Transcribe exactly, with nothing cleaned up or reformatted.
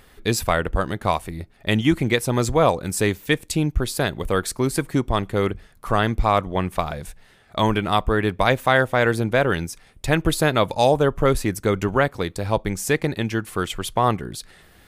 is Fire Department Coffee, and you can get some as well and save fifteen percent with our exclusive coupon code crime pod fifteen. Owned and operated by firefighters and veterans, ten percent of all their proceeds go directly to helping sick and injured first responders.